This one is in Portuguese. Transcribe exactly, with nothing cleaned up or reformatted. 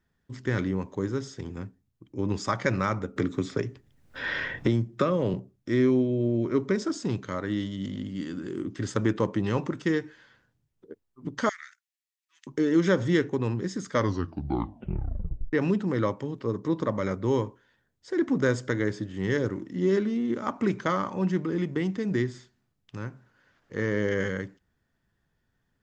Tem ali uma coisa assim, né? Ou não saca nada, pelo que eu sei. Então, eu, eu penso assim, cara, e eu queria saber a tua opinião, porque, cara, eu já vi economia, esses caras aqui é muito melhor para o trabalhador se ele pudesse pegar esse dinheiro e ele aplicar onde ele bem entendesse, né? É,